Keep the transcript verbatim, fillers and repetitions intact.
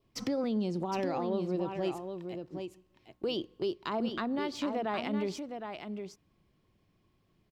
spilling his water spilling all over the place. All over the place. Wait, wait. I'm wait, I'm not wait, sure I'm, that I understand.